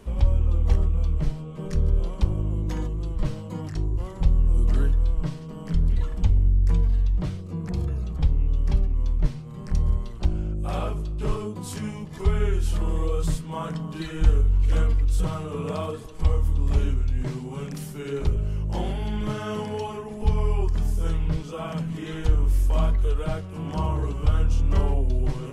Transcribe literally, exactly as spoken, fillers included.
Act on my revenge, no